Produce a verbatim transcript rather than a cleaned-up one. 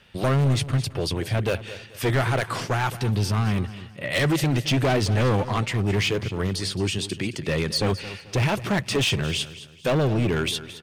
learn these principles. We've had to figure out how to craft and design everything that you guys know EntreLeadership and Ramsey Solutions to be today. And so to have practitioners, fellow leaders,